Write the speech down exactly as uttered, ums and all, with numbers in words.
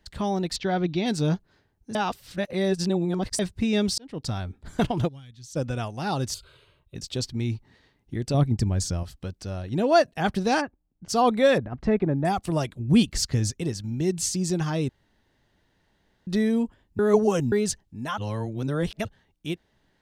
Calling extravaganza is five p.m. Central Time. I don't know why I just said that out loud. It's it's just me here talking to myself. But uh, you know what? After that, it's all good. I'm taking a nap for like weeks because it is mid-season hiatus. Do there are worries not or when they're a it